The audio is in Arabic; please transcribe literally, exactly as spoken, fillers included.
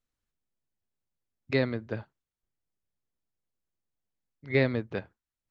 جامد ده. جامد ده.